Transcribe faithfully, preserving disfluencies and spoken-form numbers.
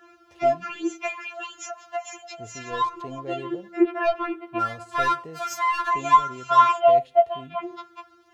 This is a string variable. Now set this string variable text three